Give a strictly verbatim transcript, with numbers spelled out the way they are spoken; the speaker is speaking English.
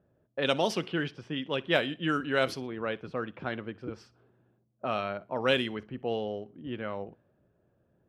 And I'm also curious to see, like, yeah, you're you're absolutely right. This already kind of exists uh, already with people, you know,